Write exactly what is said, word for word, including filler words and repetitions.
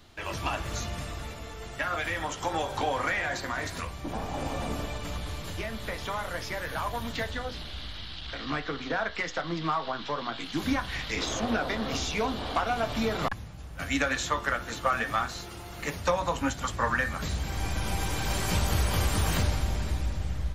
de los males. Ya veremos cómo correa ese maestro. ¿Ya empezó a arreciar el agua, muchachos? Pero no hay que olvidar que esta misma agua en forma de lluvia es una bendición para la tierra. La vida de Sócrates vale más que todos nuestros problemas.